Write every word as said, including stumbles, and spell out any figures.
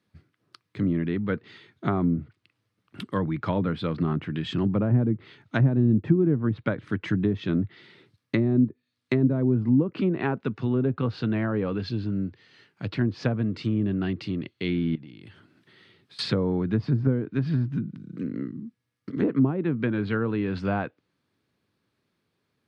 community, but um, or we called ourselves non-traditional. But I had a I had an intuitive respect for tradition, and and I was looking at the political scenario. This is in I turned seventeen in nineteen eighty, so this is the this is the, it might have been as early as that